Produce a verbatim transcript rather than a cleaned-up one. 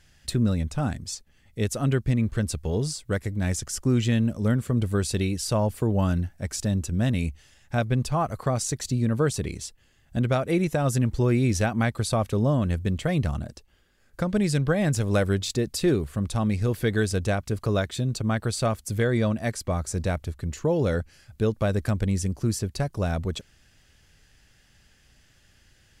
two million times. Its underpinning principles, recognize exclusion, learn from diversity, solve for one, extend to many, have been taught across sixty universities, and about eighty thousand employees at Microsoft alone have been trained on it. Companies and brands have leveraged it too, from Tommy Hilfiger's Adaptive Collection to Microsoft's very own Xbox Adaptive Controller, built by the company's Inclusive Tech Lab, which